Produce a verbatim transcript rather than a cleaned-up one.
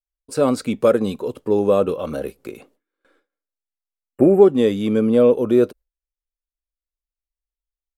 Oceánský parník odplouvá do Ameriky. Původně jím měl odjet